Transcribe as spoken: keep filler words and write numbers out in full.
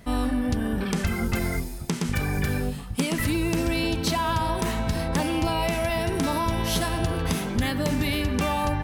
If you reach out and blow your emotion, never be broke.